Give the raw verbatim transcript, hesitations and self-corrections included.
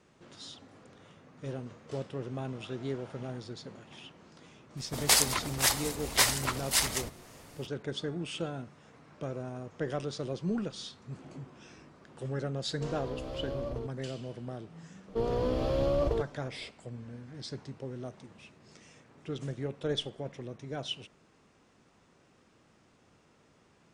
Eran cuatro hermanos de Diego Fernández de Ceballos. Y se mete encima a Diego con un látigo, pues el que se usa para pegarles a las mulas. Como eran hacendados, pues era una manera normal de atacar con ese tipo de látigos. Entonces me dio tres o cuatro latigazos.